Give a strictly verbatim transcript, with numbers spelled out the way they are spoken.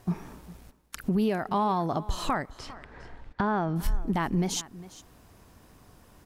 we are all a part of that mission.